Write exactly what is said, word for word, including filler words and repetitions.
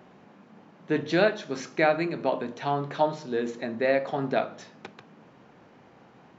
The judge was scathing about the town councillors and their conduct.